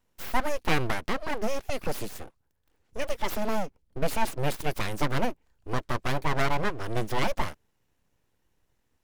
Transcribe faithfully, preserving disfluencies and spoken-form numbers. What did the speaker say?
सबै कामबाट म धेरै खुसी छु। यदि कसैलाई विशेष मिस्त्री चाहिन्छ भने म तपाईँका बारेमा भनिदिन्छु है त।